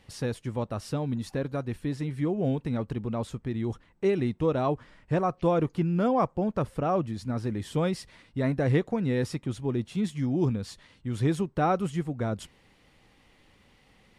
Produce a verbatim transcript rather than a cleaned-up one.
Processo de votação, o Ministério da Defesa enviou ontem ao Tribunal Superior Eleitoral relatório que não aponta fraudes nas eleições e ainda reconhece que os boletins de urnas e os resultados divulgados